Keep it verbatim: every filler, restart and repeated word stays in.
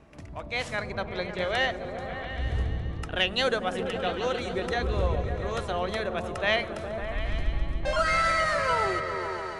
Oke, sekarang kita pilih cewek. Ranknya udah pasti Mythical Glory biar jago. Terus role-nya udah pasti tank.